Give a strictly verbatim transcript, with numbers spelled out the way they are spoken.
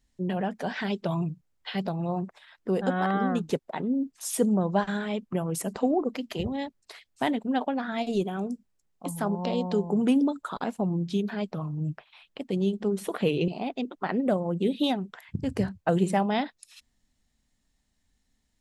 đâu đó cỡ hai tuần hai tuần luôn. Tôi úp ảnh đi À, chụp ảnh summer vibe rồi sở thú rồi cái kiểu á. Má này cũng đâu có like gì đâu. Cái xong cái tôi ồ, cũng biến mất khỏi phòng gym hai tuần. Cái tự nhiên tôi xuất hiện hả, em úp ảnh đồ dữ hen. Cái kìa, ừ thì sao má?